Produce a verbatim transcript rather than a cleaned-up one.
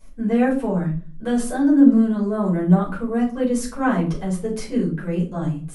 Therefore, the sun and the moon alone are not correctly described as the two great lights.